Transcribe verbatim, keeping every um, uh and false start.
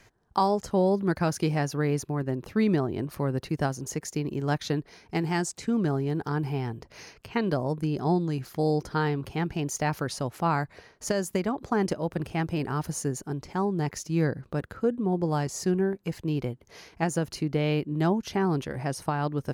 All told, Murkowski has raised more than three million dollars for the two thousand sixteen election and has two million dollars on hand. Kendall, the only full-time campaign staffer so far, says they don't plan to open campaign offices until next year, but could mobilize sooner if needed. As of today, no challenger has filed with a